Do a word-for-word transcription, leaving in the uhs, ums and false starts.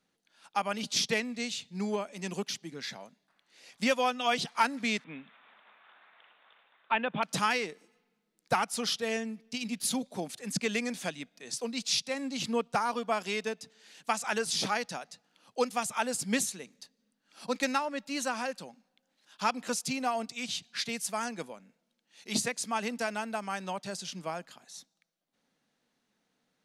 aber nicht ständig nur in den Rückspiegel schauen. Wir wollen euch anbieten, eine Partei darzustellen, die in die Zukunft, ins Gelingen verliebt ist und nicht ständig nur darüber redet, was alles scheitert und was alles misslingt. Und genau mit dieser Haltung haben Christina und ich stets Wahlen gewonnen. Ich sechsmal hintereinander meinen nordhessischen Wahlkreis.